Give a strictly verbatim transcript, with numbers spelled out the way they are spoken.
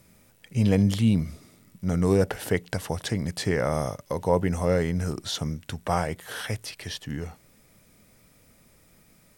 en eller anden lim, når noget er perfekt, der får tingene til at, at gå op i en højere enhed, som du bare ikke rigtig kan styre.